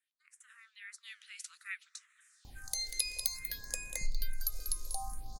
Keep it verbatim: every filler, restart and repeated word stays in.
Next to home, there is no place like Overton.